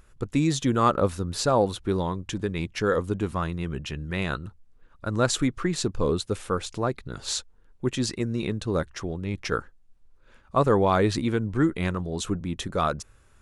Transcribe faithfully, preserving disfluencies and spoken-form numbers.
but these do not of themselves belong to the nature of the divine image in man, unless we presuppose the first likeness, which is in the intellectual nature. Otherwise, even brute animals would be to God